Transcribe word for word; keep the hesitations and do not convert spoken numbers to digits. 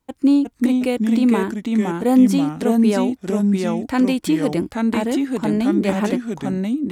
Cricket टीमा रणजी ट्रफीआव थान्दैथि होदों आरो खननै देरहादों।